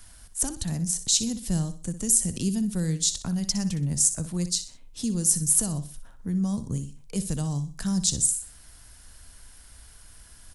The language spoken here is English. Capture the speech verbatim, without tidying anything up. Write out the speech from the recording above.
Sometimes she had felt that this had even verged on a tenderness of which he was himself remotely, if at all, conscious.